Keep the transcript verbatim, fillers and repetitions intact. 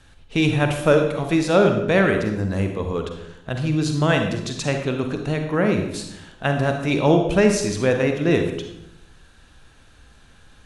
He had folk of his own buried in the neighbourhood, and he was minded to take a look at their graves and at the old places where they'd lived.